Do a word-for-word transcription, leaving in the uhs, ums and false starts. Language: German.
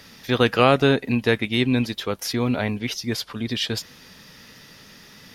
wäre gerade in der gegebenen Situation ein wichtiges politisches